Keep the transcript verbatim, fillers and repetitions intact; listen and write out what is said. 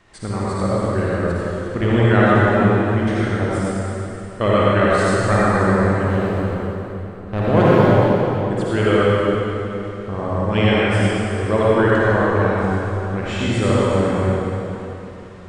So now it's the other graveyard. But he only grabs one creature that's uh, grabs the primary one. And one gets rid of uh, lands, the reliquary tower, and Shiza.